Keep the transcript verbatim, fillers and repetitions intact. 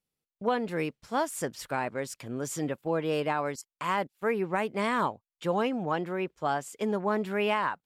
Wondery Plus subscribers can listen to forty-eight hours ad-free right now. Join Wondery Plus in the Wondery app